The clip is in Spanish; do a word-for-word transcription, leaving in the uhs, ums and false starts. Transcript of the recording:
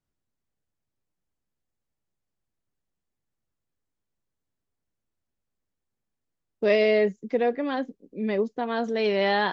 Pues creo que más me gusta más la idea